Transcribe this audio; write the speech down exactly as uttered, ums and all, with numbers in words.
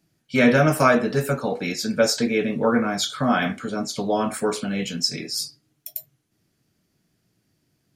He identified the difficulties investigating organized crime presents to law enforcement agencies.